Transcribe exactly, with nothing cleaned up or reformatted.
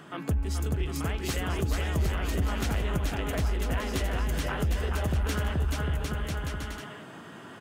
I'm put this stupid mic down. I'm trying to press it down.